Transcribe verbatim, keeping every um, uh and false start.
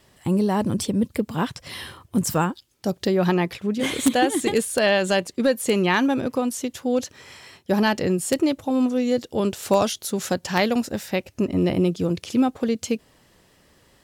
eingeladen und hier mitgebracht. Und zwar Doktor Johanna Cludius ist das. Sie ist äh, seit über zehn Jahren beim Öko-Institut. Johanna hat in Sydney promoviert und forscht zu Verteilungseffekten in der Energie- und Klimapolitik.